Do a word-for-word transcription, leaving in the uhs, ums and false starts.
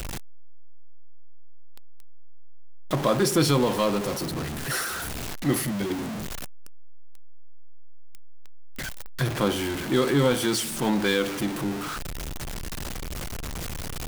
Ah pá, desde que esteja lavada está tudo bem. No fim da linha. É pá, juro. Eu, eu às vezes pondero, tipo,